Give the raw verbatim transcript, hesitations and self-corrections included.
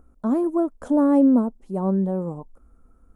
I will climb up yonder rock.